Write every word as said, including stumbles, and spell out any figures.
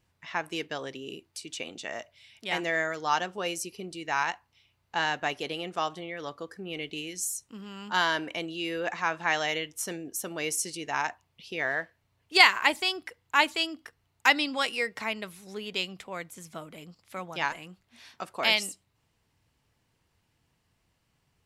have the ability to change it. Yeah. And there are a lot of ways you can do that uh, by getting involved in your local communities. Mm-hmm. Um, and you have highlighted some some ways to do that here. Yeah, I think I think I mean what you're kind of leading towards is voting for one yeah, thing. Of course. And